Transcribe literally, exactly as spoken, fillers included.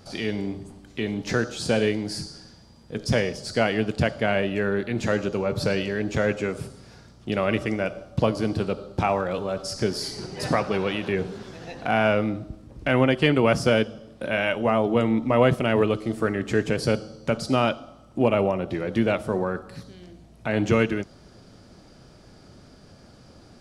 In, in church settings, it's, hey, Scott, you're the tech guy, you're in charge of the website, you're in charge of, you know, anything that plugs into the power outlets, because it's probably what you do. Um, and when I came to Westside, uh, while when my wife and I were looking for a new church, I said, that's not what I want to do. I do that for work. I enjoy doing